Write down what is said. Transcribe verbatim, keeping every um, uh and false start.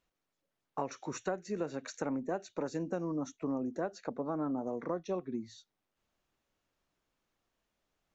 Els costats i les extremitats presenten unes tonalitats que poden anar del roig al gris.